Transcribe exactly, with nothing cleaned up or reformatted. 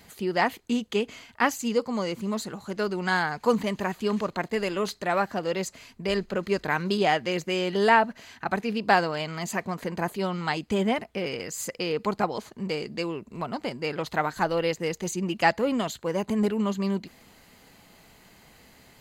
ciudad y que ha sido, como decimos, el objeto de una concentración por parte de los trabajadores del propio tranvía. Desde el Lab ha participado en esa concentración Maite Eder, es eh, portavoz de, de, bueno, de, de los trabajadores de este sindicato y nos puede atender unos minutos.